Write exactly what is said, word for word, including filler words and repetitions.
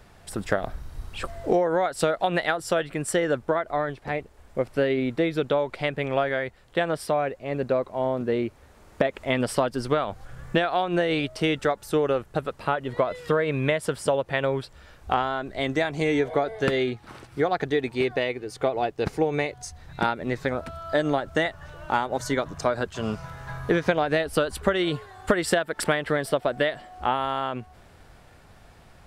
to the trailer. Alright, so on the outside you can see the bright orange paint with the Diesel Dog Camping logo down the side and the dog on the back and the sides as well. Now on the teardrop sort of pivot part you've got three massive solar panels, um, and down here you've got the you got like a dirty gear bag that's got like the floor mats um, and everything in like that. Um, obviously you got the tow hitch and everything like that, so it's pretty pretty self-explanatory and stuff like that. Um,